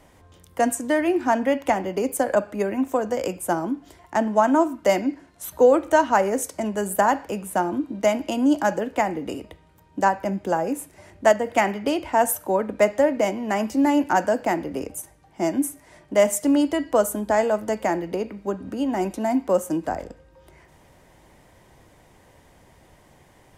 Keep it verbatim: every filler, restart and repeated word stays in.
Considering one hundred candidates are appearing for the exam and one of them scored the highest in the Z A T exam than any other candidate, that implies that the candidate has scored better than ninety-nine other candidates. Hence, the estimated percentile of the candidate would be ninety-nine percentile.